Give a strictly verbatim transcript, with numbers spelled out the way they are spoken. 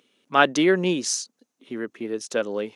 My dear niece, he repeated steadily.